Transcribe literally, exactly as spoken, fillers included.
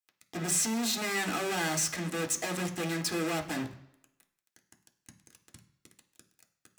The besieged man, alas, converts everything into a weapon.